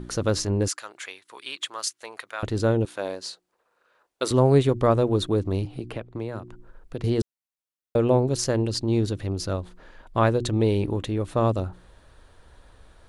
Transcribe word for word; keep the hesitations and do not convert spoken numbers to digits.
of us in this country, for each must think about his own affairs. As long as your brother was with me, he kept me up, but he is no longer send us news of himself, either to me or to your father.